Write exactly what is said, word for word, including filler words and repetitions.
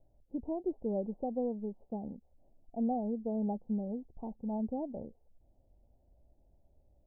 He told the story to several of his friends, and they, very much amazed, passed it on to others.